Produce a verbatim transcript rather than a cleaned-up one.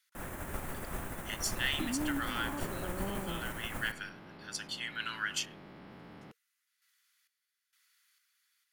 Its name is derived from the Corvallis River and has a human origin.